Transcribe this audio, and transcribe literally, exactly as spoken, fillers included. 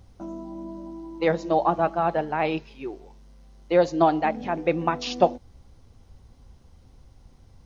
There's no other God like you. There's none that can be matched up.